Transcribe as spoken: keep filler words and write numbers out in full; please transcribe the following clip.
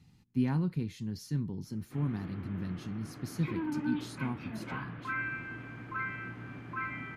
The allocation of symbols and formatting convention is specific to each stock exchange.